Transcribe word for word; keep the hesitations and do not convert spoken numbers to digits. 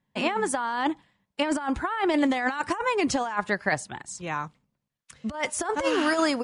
Amazon, Amazon Prime, and they're not coming until after Christmas. Yeah. But something really